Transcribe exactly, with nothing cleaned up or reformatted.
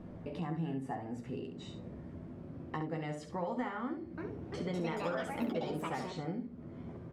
the campaign settings page. I'm going to scroll down to the networks and bidding section.